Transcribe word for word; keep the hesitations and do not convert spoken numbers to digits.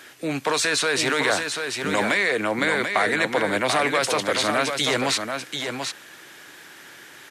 un proceso de decir, oiga, de decir, no me, no me, no me páguenle no por lo menos algo a estas personas, y hemos, y hemos